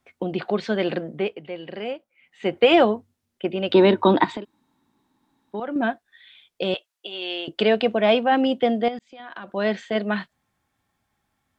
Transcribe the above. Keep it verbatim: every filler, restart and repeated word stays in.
un discurso del, de, del reseteo que tiene que ver con hacer forma. Eh, eh, creo que por ahí va mi tendencia a poder ser más